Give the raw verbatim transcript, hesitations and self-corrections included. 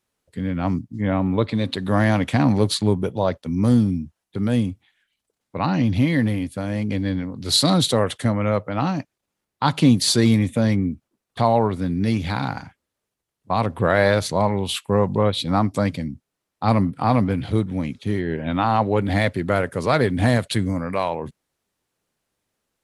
and I'm, you know, I'm looking at the ground. It kind of looks a little bit like the moon to me, but I ain't hearing anything. And then the sun starts coming up, and I, I can't see anything taller than knee high. A lot of grass, a lot of little scrub brush. And I'm thinking, I done, I done been hoodwinked here, and I wasn't happy about it because I didn't have two hundred dollars.